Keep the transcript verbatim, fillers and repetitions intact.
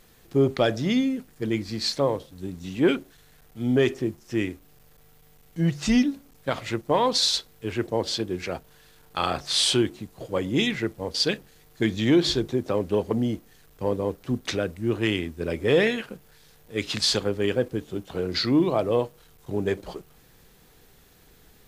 ne peut pas dire que l'existence de Dieu m'ait été utile, car je pense, et je pensais déjà à ceux qui croyaient, je pensais que Dieu s'était endormi pendant toute la durée de la guerre et qu'il se réveillerait peut-être un jour alors qu'on est